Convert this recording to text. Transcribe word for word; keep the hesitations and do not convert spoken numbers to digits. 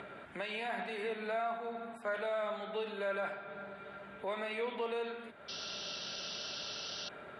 من يهده الله فلا مضل له ومن يضلل